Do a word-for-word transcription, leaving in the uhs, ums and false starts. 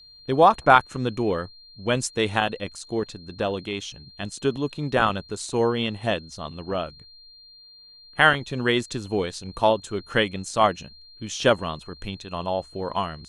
They walked back from the door, whence they had escorted the delegation, and stood looking down at the saurian heads on the rug. Harrington raised his voice and called to a Kragan sergeant, whose chevrons were painted on all four arms,